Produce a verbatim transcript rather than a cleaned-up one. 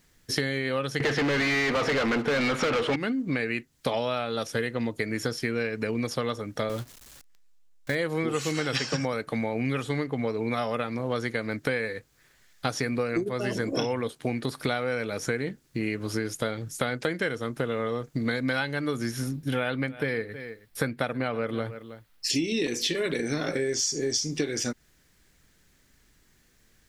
Sí, ahora sí que sí me vi, básicamente en ese resumen, me vi toda la serie como quien dice así de, de una sola sentada. Eh, fue un Uf. resumen así como de, como un resumen como de una hora, ¿no? Básicamente haciendo énfasis en todos los puntos clave de la serie. Y pues sí, está, está, está interesante, la verdad. Me, me dan ganas de realmente sentarme a verla. Sí, es chévere, es, es interesante.